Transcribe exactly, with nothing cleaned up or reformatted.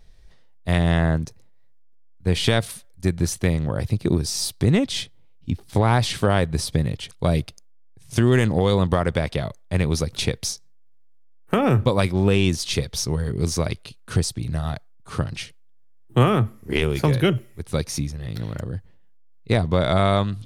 And the chef did this thing where I think it was spinach. He flash fried the spinach, like threw it in oil and brought it back out. And it was like chips. Huh. But like Lay's chips where it was like crispy, not crunch. Huh. Really Sounds good. good. With like seasoning or whatever. Yeah, but um,